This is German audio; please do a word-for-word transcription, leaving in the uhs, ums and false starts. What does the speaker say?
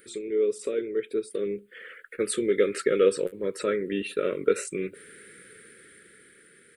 und mir was zeigen möchtest, dann kannst du mir ganz gerne das auch mal zeigen, wie ich da am besten